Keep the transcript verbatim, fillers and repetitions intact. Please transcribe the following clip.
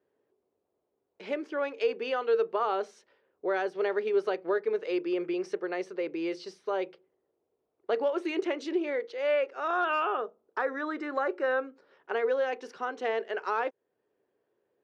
him throwing A B under the bus, whereas whenever he was, like, working with A B and being super nice with A B, it's just, like, like, what was the intention here? Jake, oh, I really do like him, and I really liked his content, and I